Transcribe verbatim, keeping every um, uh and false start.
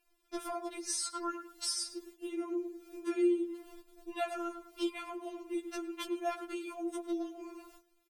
Never, you know, won't be them to that be overborn.